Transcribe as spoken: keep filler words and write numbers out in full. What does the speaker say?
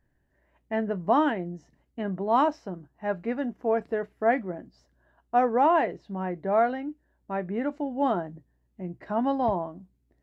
And the vines in blossom have given forth their fragrance. Arise, my darling, my beautiful one, and come along.